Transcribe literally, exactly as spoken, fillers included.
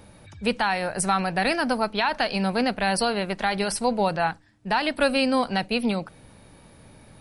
Вітаю! З вами Дарина Довгоп'ята і новини Приазов'я від Радіо Свобода. Далі про війну на півдні України.